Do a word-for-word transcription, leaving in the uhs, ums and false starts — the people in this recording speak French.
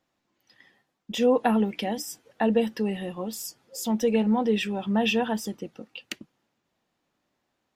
João Arlaucas, Alberto Herreros sont également des joueurs majeurs à cette époque.